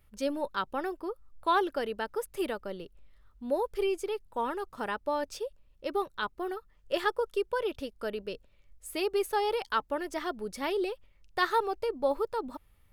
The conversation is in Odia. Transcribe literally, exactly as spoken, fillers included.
ଯେ ମୁଁ ଆପଣଙ୍କୁ କଲ୍ କରିବାକୁ ସ୍ଥିର କଲି, ମୋ ଫ୍ରିଜ୍‌ରେ କ'ଣ ଖରାପ ଅଛି ଏବଂ ଆପଣ ଏହାକୁ କିପରି ଠିକ୍ କରିବେ, ସେ ବିଷୟରେ ଆପଣ ଯାହା ବୁଝାଇଲେ, ତାହା ମୋତେ ବହୁତ ଭ